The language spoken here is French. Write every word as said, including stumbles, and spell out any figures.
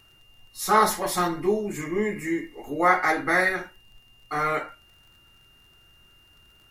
cent soixante-douze rue du Roi Albert, un